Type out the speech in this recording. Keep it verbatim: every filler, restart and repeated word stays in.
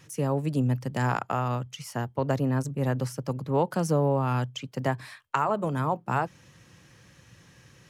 a uvidíme teda, či sa podarí nazbierať dostatok dôkazov a či teda, alebo naopak.